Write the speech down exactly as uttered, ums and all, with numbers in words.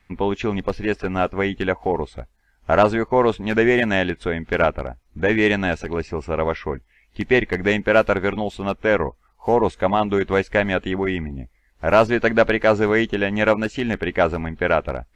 он получил непосредственно от воителя Хоруса. «А разве Хорус не доверенное лицо Императора?» «Доверенное», — согласился Равашоль. «Теперь, когда Император вернулся на Терру, Хорус командует войсками от его имени. Разве тогда приказы воителя не равносильны приказам Императора?»